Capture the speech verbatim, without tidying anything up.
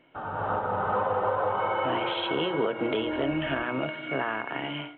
Why, she wouldn't even harm a fly.